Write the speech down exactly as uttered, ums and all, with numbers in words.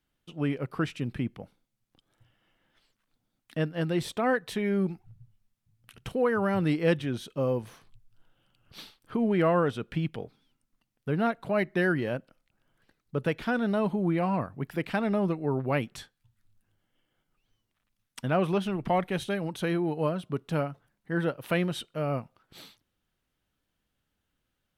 a Christian people. And and they start to toy around the edges of who we are as a people. They're not quite there yet, but they kind of know who we are. We, they kind of know that we're white. And I was listening to a podcast today. I won't say who it was, but uh, here's a famous uh,